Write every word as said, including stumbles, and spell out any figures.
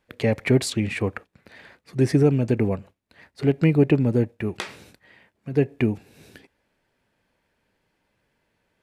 captured screenshot. So this is a method one. So let me go to method two. Method two.